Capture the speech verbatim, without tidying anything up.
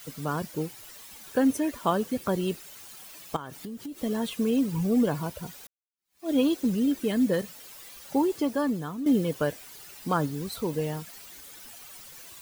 इतवार को concert hall के करीब पार्किंग की तलाश में घूम रहा था और एक मील के अंदर कोई जगह ना मिलने पर मायूस हो गया।